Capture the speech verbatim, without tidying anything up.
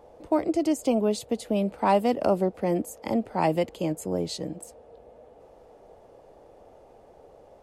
Important to distinguish between private overprints and private cancellations.